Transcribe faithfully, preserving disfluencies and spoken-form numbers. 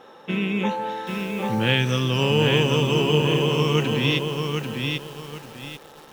May the Lord be